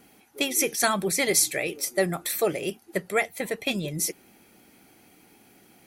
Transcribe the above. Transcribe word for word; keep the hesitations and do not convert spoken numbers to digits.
These examples illustrate, though not fully, the breadth of opinions.